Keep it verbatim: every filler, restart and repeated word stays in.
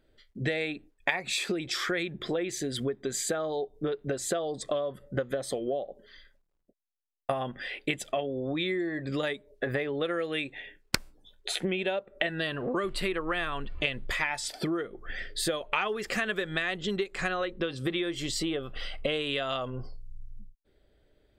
they actually trade places with the cell the, the cells of the vessel wall. Um it's a weird, like, they literally meet up and then rotate around and pass through. So I always kind of imagined it kind of like those videos you see of a um